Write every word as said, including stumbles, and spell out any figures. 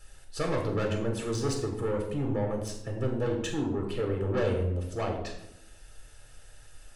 Some of the regiments resisted for a few moments, and then they too were carried away in the flight.